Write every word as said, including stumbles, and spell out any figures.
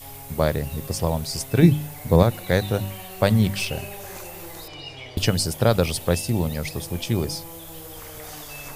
в баре. И по словам сестры, была какая-то поникшая. Причем сестра даже спросила у нее, что случилось.